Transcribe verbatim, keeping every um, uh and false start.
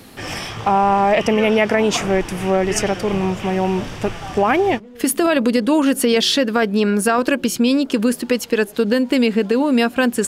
Это меня не ограничивает в литературном в моем плане. Фестываль будет доўжыцца яшчэ два дні. Завтра письменники выступят перед студентами ГДУ імя Франциска